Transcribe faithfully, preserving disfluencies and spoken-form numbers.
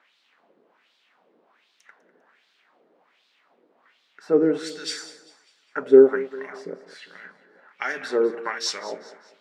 So there's this observing process, right? I observed myself